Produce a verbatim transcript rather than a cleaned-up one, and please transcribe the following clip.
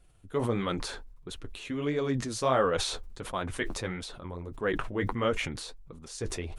The government was peculiarly desirous to find victims among the great Whig merchants of the city.